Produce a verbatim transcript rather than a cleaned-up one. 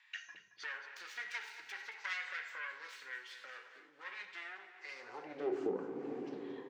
So, to think just, just to clarify for our listeners, uh, what do you do and what do you do it for?